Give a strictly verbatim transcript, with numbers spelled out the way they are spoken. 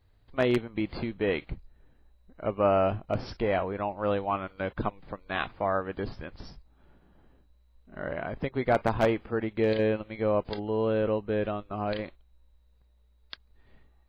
This may even be too big of a, a scale. We don't really want them to come from that far of a distance. Alright, I think we got the height pretty good. Let me go up a little bit on the height.